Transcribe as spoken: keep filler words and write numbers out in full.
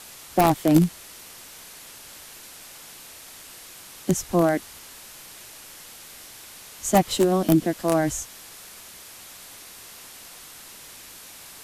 Golfing. Sport. Sexual intercourse.